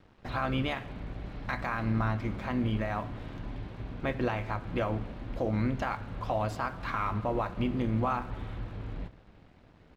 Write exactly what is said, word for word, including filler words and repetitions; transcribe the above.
คราวนี้เนี่ยอาการมาถึงขั้นนี้แล้วไม่เป็นไรครับเดี๋ยวผมจะขอซักถามประวัตินิดนึงว่า